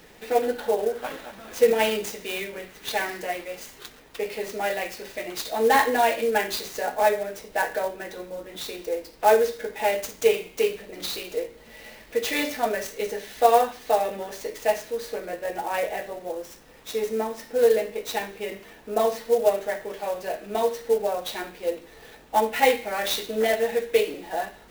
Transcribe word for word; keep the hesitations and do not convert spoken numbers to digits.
From the call to my interview with Sharon Davis, because my legs were finished. On that night in Manchester, I wanted that gold medal more than she did. I was prepared to dig deeper than she did. Petria Thomas is a far, far more successful swimmer than I ever was. She is multiple Olympic champion, multiple world record holder, multiple world champion. On paper, I should never have beaten her.